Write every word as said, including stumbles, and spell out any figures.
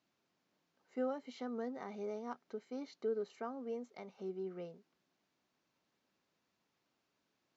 fewer fishermen are heading out to fish due to strong winds and heavy rain